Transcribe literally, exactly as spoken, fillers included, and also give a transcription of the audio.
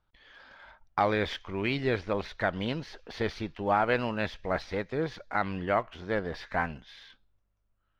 A les cruïlles dels camins se situaven unes placetes amb llocs de descans.